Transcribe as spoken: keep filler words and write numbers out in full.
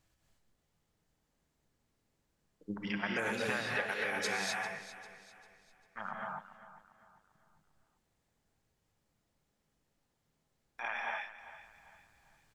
อย่างนั้นเลยใช่อย่างนั้นเลยใช่อ่าใช่